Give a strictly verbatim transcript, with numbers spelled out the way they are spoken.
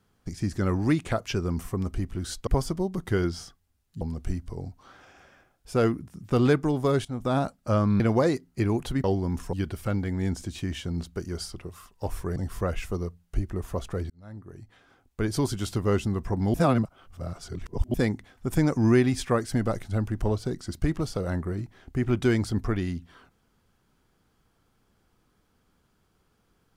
thinks he's going to recapture them from the people who stop possible because from the people. So the liberal version of that, um, in a way, it ought to be them from you're defending the institutions, but you're sort of offering something fresh for the people who are frustrated and angry. But it's also just a version of the problem. I think the thing that really strikes me about contemporary politics is people are so angry. People are doing some pretty